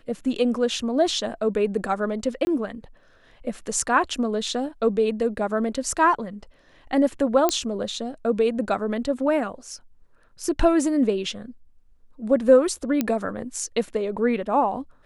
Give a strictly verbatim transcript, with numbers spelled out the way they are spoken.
if the English militia obeyed the government of England, if the Scotch militia obeyed the government of Scotland, and if the Welsh militia obeyed the government of Wales. Suppose an invasion. Would those three governments, if they agreed at all,